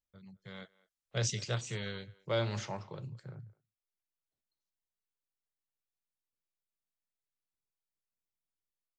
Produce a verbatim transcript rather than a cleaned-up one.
Donc, euh, ouais, c'est clair que, ouais, on change, quoi. Donc, euh,